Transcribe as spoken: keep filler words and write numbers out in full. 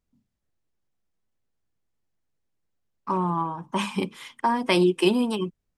Ờ, tại, ơi, tại vì kiểu như nhà